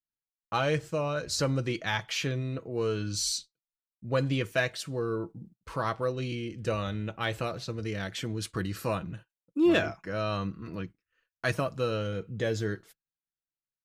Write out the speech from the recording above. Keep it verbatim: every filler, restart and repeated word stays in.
I thought some of the action was, when the effects were properly done, I thought some of the action was pretty fun. Yeah. Like, um, like I thought the desert